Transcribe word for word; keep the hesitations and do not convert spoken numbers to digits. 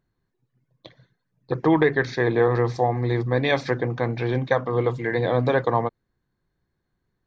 The two-decade failure of reform leave many African countries incapable of leading another economic.